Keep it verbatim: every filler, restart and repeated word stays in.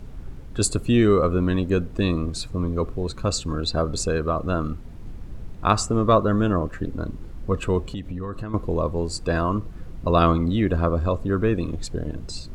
Just a few of the many good things Flamingo Pool's customers have to say about them. Ask them about their mineral treatment, which will keep your chemical levels down, allowing you to have a healthier bathing experience.